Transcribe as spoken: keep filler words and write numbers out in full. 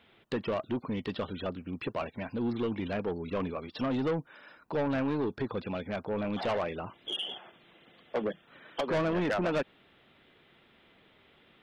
တက်ကြွလူခွင့်တက်ကြွလှူရှားသူလူဖြစ်ပါတယ်ခင်ဗျာနှစ်ဦးစလုံးဒီ live ပေါ်ကိုရောက်နေပါပြီကျွန်တော်ရေဆုံးကော်လိုင်းဝင်းကိုဖိတ်ခေါ်ချင်ပါတယ်ခင်ဗျာကော်လိုင်းဝင်းကြားပါရဲ့လားဟုတ်ကဲ့ကော်လိုင်းဝင်းခုနက